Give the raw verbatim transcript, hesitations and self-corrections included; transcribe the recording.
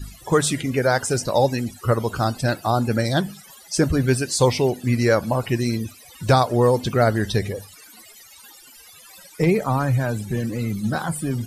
Of course, you can get access to all the incredible content on demand. Simply visit social media marketing dot world to grab your ticket. A I has been a massive